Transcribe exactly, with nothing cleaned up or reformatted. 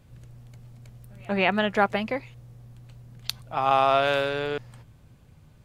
Okay, I'm gonna drop anchor. Uh...